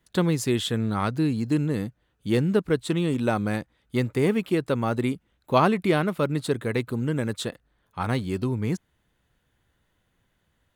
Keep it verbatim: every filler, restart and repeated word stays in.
customisation அது இதுன்னு எந்த பிரச்சனையும் இல்லாம என் தேவைக்கு ஏத்த மாதிரி குவாலிடியான ஃபர்னிச்சர் கிடைக்கும்னு நனைச்சேன், ஆனா எதுவுமே